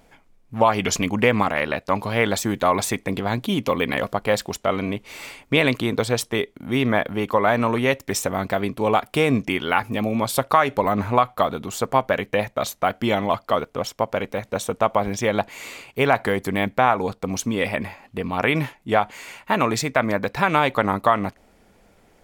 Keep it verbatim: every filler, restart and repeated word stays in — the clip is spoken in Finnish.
vaihdos niin kuin demareille, että onko heillä syytä olla sittenkin vähän kiitollinen jopa keskustalle, niin mielenkiintoisesti viime viikolla en ollut Jetpissä, vaan kävin tuolla kentillä ja muun muassa Kaipolan lakkautetussa paperitehtaassa tai pian lakkautettavassa paperitehtaassa tapasin siellä eläköityneen pääluottamusmiehen demarin ja hän oli sitä mieltä, että hän aikanaan kannatti